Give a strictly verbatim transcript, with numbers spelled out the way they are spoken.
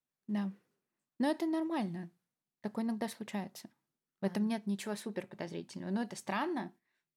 Да. Но это нормально. Такое иногда случается. В этом нет ничего супер подозрительного. Но это странно,